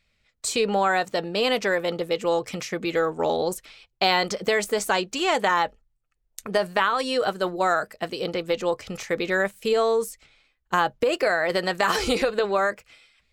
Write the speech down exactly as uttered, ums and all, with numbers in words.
to more of the manager of individual contributor roles. And there's this idea that the value of the work of the individual contributor feels uh, bigger than the value of the work